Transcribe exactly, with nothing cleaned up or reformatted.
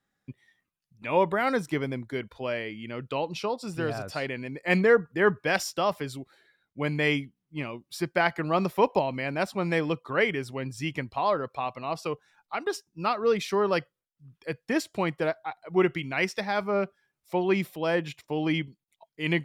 Noah Brown has given them good play. You know, Dalton Schultz is there yes. as a tight end, and, and their, their best stuff is when they, you know, sit back and run the football, man. That's when they look great, is when Zeke and Pollard are popping off. So I'm just not really sure, like at this point, that I, I, would it be nice to have a fully fledged, fully integrated